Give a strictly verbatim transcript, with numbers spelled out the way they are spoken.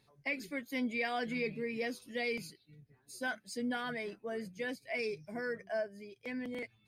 Experts in geology agree yesterday's tsunami was just a herd of the imminent